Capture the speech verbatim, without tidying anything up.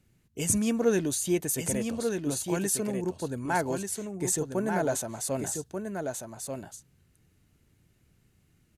Es miembro de los Siete Secretos, miembro de los, los cuales son un grupo de magos que se oponen a las Amazonas. Que se oponen a las Amazonas.